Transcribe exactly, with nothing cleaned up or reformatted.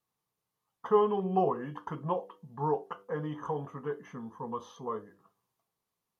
Colonel Lloyd could not brook any contradiction from a slave.